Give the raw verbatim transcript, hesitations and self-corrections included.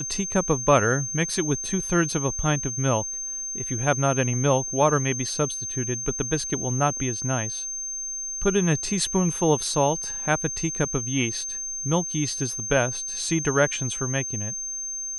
A teacup of butter, mix it with two-thirds of a pint of milk. If you have not any milk, water may be substituted, but the biscuit will not be as nice. Put in a teaspoonful of salt, half a teacup of yeast. Milk yeast is the best. See directions for making it.